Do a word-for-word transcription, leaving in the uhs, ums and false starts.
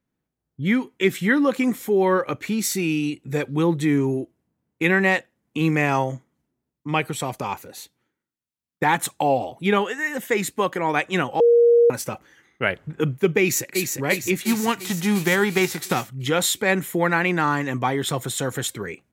You, if you're looking for a P C that will do internet, email, Microsoft Office, that's all. You know, Facebook and all that, you know, all that kind of stuff. Right. The, the basics, basics, right? Basics, if you want basics. to do very basic stuff, just spend four ninety-nine and buy yourself a Surface three.